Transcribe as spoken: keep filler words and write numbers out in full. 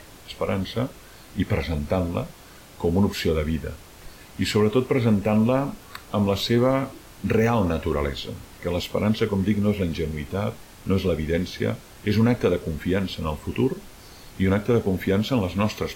esperança i presentant-la com una opció de vida. I sobretot presentant-la amb la seva real naturalesa, que l'esperança, com dic, no és la ingenuïtat, no és l'evidència, és un acte de confiança en el futur i un acte de confiança en les nostres